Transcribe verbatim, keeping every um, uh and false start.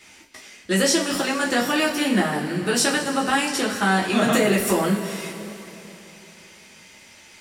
לזה שהם יכולים, אתה יכול להיות ינן, ולשבת גם בבית שלך עם הטלפון.